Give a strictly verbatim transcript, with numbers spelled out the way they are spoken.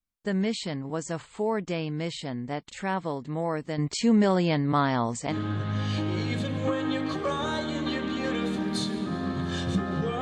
The mission was a four-day mission that traveled more than two million miles and even when you're crying, you're beautiful too.